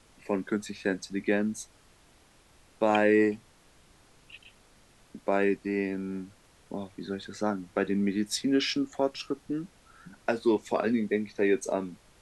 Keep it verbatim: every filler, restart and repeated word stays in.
von künstlicher Intelligenz bei, bei den, oh, wie soll ich das sagen, bei den medizinischen Fortschritten. Also vor allen Dingen denke ich da jetzt an